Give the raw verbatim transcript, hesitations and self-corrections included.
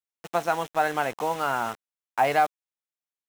pasamos para el malecón a, a ir a